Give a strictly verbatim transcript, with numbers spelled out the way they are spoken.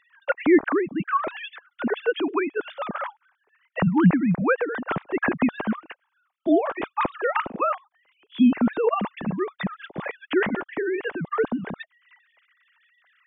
appeared greatly crushed under such a weight of sorrow, and wondering whether or not they could be found, or if Oscar Otwell, he who so often wrote to his wife during her period of imprisonment,